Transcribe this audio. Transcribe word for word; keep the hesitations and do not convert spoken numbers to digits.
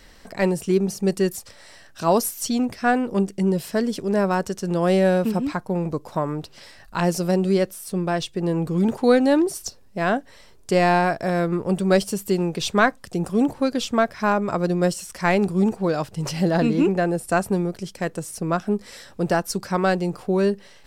eines Lebensmittels rausziehen kann und in eine völlig unerwartete neue mhm. Verpackung bekommt. Also wenn du jetzt zum Beispiel einen Grünkohl nimmst, ja, der ähm, und du möchtest den Geschmack, den Grünkohlgeschmack haben, aber du möchtest keinen Grünkohl auf den Teller mhm. legen, dann ist das eine Möglichkeit, das zu machen. Und dazu kann man den Kohl